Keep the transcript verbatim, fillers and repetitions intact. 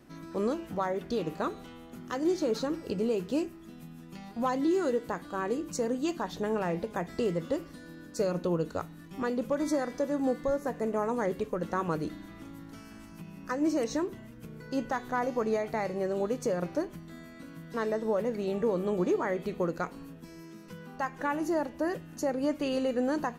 ഒന്ന് വഴറ്റിയെടുക്കാം. അതിനുശേഷം ഇതിലേക്ക് വലിയൊരു തക്കാളി ചെറിയ കഷ്ണങ്ങളായിട്ട് കട്ട് ചെയ്തിട്ട് ചേർത്ത് കൊടുക്കുക. മല്ലിപ്പൊടി ചേർത്തൊരു മുപ്പത് സെക്കൻഡോളം വഴറ്റി കൊടുത്താൽ മതി. അതിനുശേഷം ഈ തക്കാളി പൊടിയായിട്ട് അരിഞ്ഞതും കൂടി ചേർത്ത് നല്ലതുപോലെ വീണ്ടും ഒന്നും കൂടി വഴറ്റി കൊടുക്കാം. തക്കാളി ചേർത്ത് ചെറിയ തീയിലിരുന്ന്